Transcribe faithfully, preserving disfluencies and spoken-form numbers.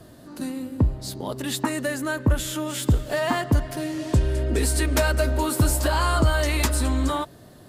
Ты смотришь, ты дай знак, прошу, что это ты. Без тебя так пусто стало и темно.